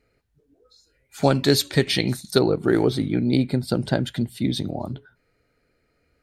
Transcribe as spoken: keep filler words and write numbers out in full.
Fuentes' pitching delivery was a unique and sometimes confusing one.